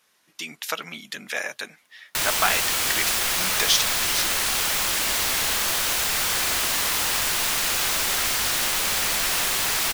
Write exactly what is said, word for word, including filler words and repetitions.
unbedingt vermieden werden, da beide Begriffe unterschiedlich sind.